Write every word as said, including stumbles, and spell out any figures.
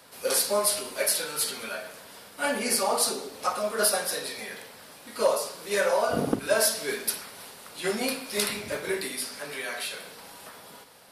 response to external stimuli. And he is also a computer science engineer, because we are all blessed with unique thinking abilities and reaction.